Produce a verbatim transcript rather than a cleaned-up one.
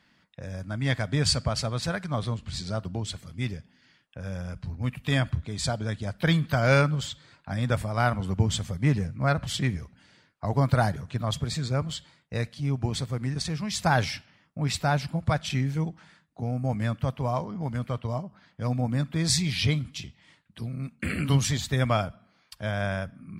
É, na minha cabeça passava, será que nós vamos precisar do Bolsa Família é, por muito tempo? Quem sabe daqui a trinta anos ainda falarmos do Bolsa Família? Não era possível. Ao contrário, o que nós precisamos é que o Bolsa Família seja um estágio, um estágio compatível com o momento atual, e o momento atual é um momento exigente de um, de um sistema é,